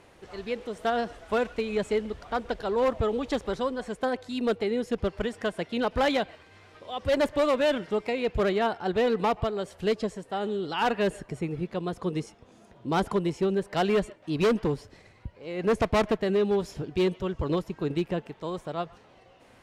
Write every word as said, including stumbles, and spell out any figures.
El viento está fuerte y haciendo tanta calor, pero muchas personas están aquí manteniéndose frescas aquí en la playa. Apenas puedo ver lo que hay por allá. Al ver el mapa, las flechas están largas, que significa más, condici más condiciones cálidas y vientos. En esta parte tenemos el viento, el pronóstico indica que todo estará